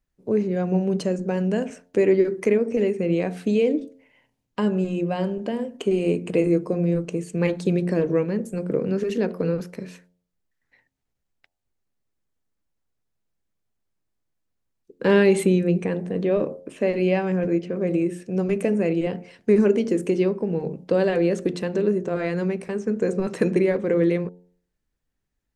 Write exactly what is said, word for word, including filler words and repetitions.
Uy, yo amo muchas bandas, pero yo creo que le sería fiel a mi banda que creció conmigo, que es My Chemical Romance. No creo, no sé si la conozcas. Ay, sí, me encanta. Yo sería, mejor dicho, feliz. No me cansaría. Mejor dicho, es que llevo como toda la vida escuchándolos y todavía no me canso, entonces no tendría problema.